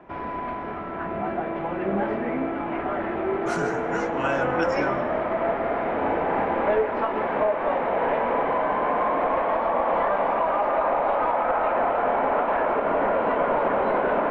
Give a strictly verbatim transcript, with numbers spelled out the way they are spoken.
Ouais, en fait, c'est un...